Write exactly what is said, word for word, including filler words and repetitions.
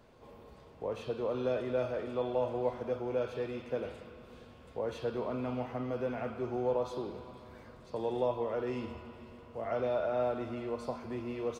وأشهد أن لا إله إلا الله وحده لا شريك له، وأشهد أن محمدًا عبده ورسوله صلى الله عليه وعلى آله وصحبه وسلم.